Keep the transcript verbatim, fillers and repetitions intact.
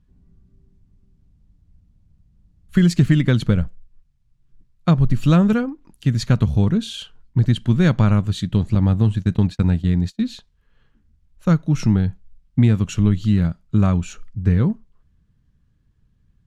Φίλες και φίλοι, καλησπέρα. Από τη Φλάνδρα και τις κάτω χώρες, με τη σπουδαία παράδοση των θλαμαδών συνθετών της αναγέννησης, θα ακούσουμε μία δοξολογία Laus Deo,